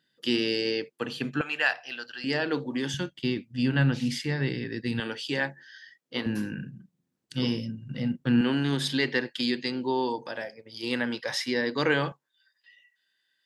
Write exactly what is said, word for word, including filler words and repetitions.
Que, por ejemplo, mira, el otro día lo curioso es que vi una noticia de, de tecnología en, en, en, en un newsletter que yo tengo para que me lleguen a mi casilla de correo,